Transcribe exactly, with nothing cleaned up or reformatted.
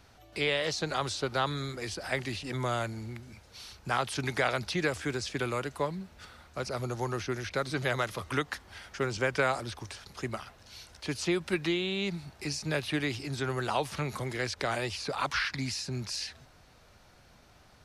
E R S in Amsterdam ist eigentlich immer ein, nahezu eine Garantie dafür, dass viele Leute kommen, weil es einfach eine wunderschöne Stadt ist. Wir haben einfach Glück, schönes Wetter, alles gut, prima. Zur C O P D ist natürlich in so einem laufenden Kongress gar nicht so abschließend